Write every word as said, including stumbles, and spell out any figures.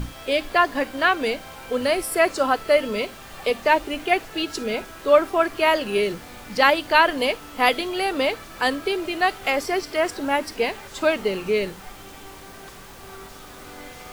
एकटा घटना में उन्नैस सए चौहत्तरि में एकटा क्रिकेट पिच में तोड़फोड़ कयल गेल, जाहि कारणे हेडिंग्ले में अंतिम दिनक एशेज टेस्ट मैच के छोड़ि देल गेल।